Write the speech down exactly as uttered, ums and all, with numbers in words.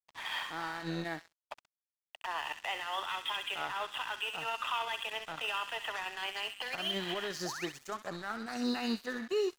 Uh, no. Uh, and I'll I'll talk to you. Uh, I'll t- I'll give you a call. I get into uh, the office around nine nine thirty. I mean, what is this big drunk? I'm around nine nine thirty.